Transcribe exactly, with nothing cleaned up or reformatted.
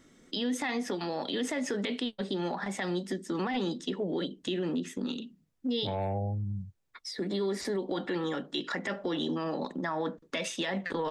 有酸素も、有酸素だけの日も挟みつつ、毎日ほぼ行ってるんですね。で、それをすることによって肩こりも治ったし、あと